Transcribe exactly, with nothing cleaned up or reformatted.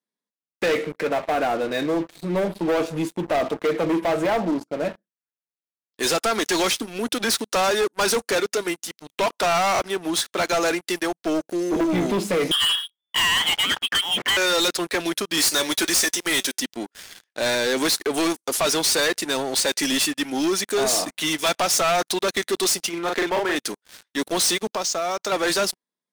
técnica da parada, né? Não, não gosto de escutar, tu quer também fazer a música, né? Exatamente, eu gosto muito de escutar, mas eu quero também, tipo, tocar a minha música pra galera entender um pouco o que tu sente. A eletrônica é muito disso, né? Muito de sentimento, tipo, é, eu, vou, eu vou fazer um set, né? Um set list de músicas ah. que vai passar tudo aquilo que eu tô sentindo naquele momento. E eu consigo passar através das